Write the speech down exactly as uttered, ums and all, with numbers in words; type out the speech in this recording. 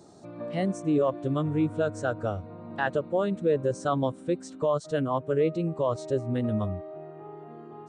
Hence the optimum reflux occurs at a point where the sum of fixed cost and operating cost is minimum.